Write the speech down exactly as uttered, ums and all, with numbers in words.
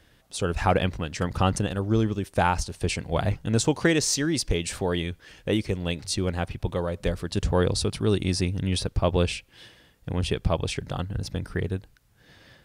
sort of how to implement Dremp content in a really, really fast, efficient way. And this will create a series page for you that you can link to and have people go right there for tutorials. So it's really easy, and you just hit publish. And once you hit publish, you're done, and it's been created.